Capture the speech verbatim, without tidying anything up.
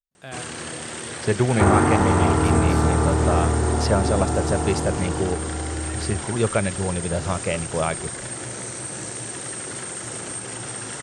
se duunin rakenne niin, niin, niin, niin tota, se on sellaista, että sä pistät niinku, siis jokainen duuni pitäisi hakea niinku aikuista.